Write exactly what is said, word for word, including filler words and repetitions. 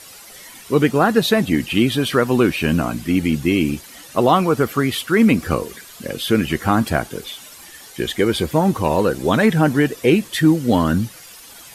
We'll be glad to send you Jesus Revolution on D V D, along with a free streaming code as soon as you contact us. Just give us a phone call at one eight hundred eight two one